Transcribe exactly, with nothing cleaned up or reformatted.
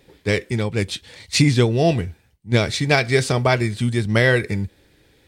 that, you know, that she's your woman. Now, she's not just somebody that you just married and